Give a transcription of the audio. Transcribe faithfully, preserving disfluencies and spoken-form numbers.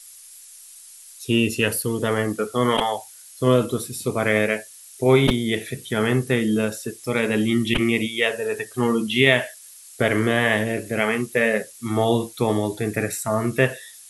Sì, sì, assolutamente, sono, sono del tuo stesso parere. Poi effettivamente il settore dell'ingegneria e delle tecnologie per me è veramente molto, molto interessante,